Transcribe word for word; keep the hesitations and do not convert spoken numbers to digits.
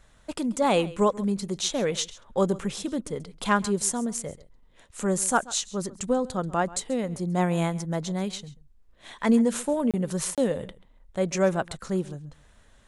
second day brought them into the cherished, or the prohibited, county of Somerset, for as such was it dwelt on by turns in Marianne's imagination, and in the forenoon of the third they drove up to Cleveland.